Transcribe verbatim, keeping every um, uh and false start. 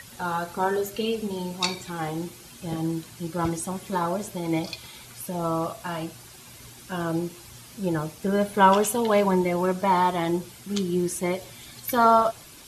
uh, Carlos gave me one time, and he brought me some flowers in it. So I, um, you know, threw the flowers away when they were bad and reuse it. So